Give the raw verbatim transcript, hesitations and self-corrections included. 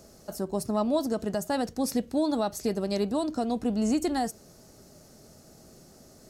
Костного мозга предоставят после полного обследования ребенка, но приблизительно